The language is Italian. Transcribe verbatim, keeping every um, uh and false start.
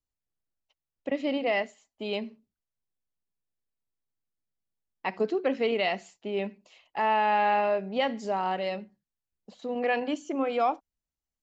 Preferiresti, ecco, tu preferiresti eh, viaggiare su un grandissimo yacht